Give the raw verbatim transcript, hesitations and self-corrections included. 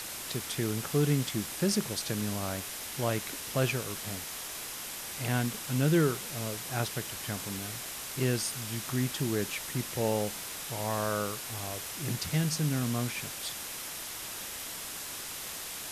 to, to including to physical stimuli like pleasure or pain. And another uh, aspect of temperament is the degree to which people are uh, intense in their emotions.